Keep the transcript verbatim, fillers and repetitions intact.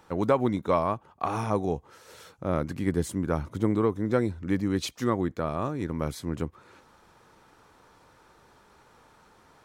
오다 보니까 아 하고 아, 느끼게 됐습니다. 그 정도로 굉장히 라디오에 집중하고 있다 이런 말씀을 좀